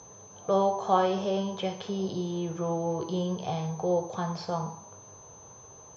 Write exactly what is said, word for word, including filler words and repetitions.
Loh Kok Heng Jackie Yi Ru Ying and Koh Guan Song